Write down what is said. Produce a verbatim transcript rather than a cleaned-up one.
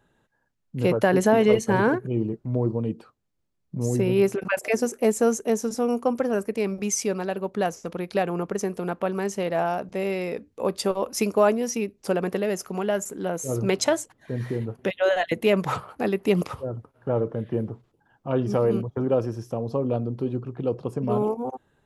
Me ¿Qué tal parece, esa me parece belleza? ¿Ah? increíble, muy bonito, muy Sí, es bonito. lo que pasa es que esos, esos, esos son con personas que tienen visión a largo plazo, porque claro, uno presenta una palma de cera de ocho, cinco años y solamente le ves como las, las Claro, mechas, te entiendo. pero dale tiempo, dale tiempo. Claro, claro, te entiendo. Ay, Isabel, Ujú. muchas gracias. Estamos hablando, entonces yo creo que la otra semana No.